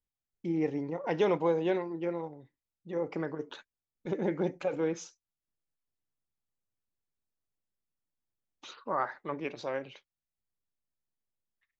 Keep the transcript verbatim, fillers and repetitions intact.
Y riñón. Ah, yo no puedo, yo no, yo no, yo es que me cuesta. Me cuesta todo eso. Ah, no quiero saberlo.